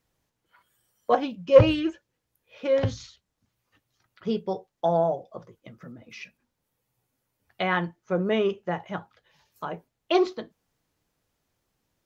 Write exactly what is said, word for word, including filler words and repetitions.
But he gave his people all of the information. And for me, that helped. I instant